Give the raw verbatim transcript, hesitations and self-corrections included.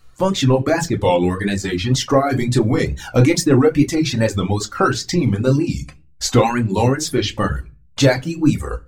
functional basketball organization striving to win against their reputation as the most cursed team in the league. Starring Lawrence Fishburne, Jackie Weaver,